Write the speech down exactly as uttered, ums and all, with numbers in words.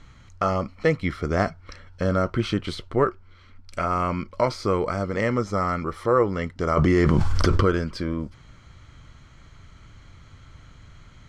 Um, thank you for that, and I appreciate your support. Um, also, I have an Amazon referral link that I'll be able to put into